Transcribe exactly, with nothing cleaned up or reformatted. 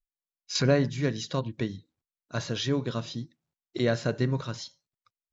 Cela est dû à l'histoire du pays, à sa géographie et à sa démographie.